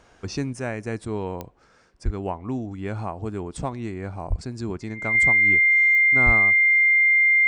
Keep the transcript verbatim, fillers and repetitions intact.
我现在在做这个网络也好，或者我创业也好，甚至我今天刚创业，那